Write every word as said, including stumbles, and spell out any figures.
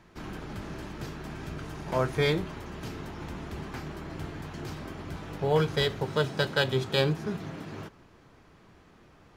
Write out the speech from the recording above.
और फिर पोल से फोकस तक का डिस्टेंस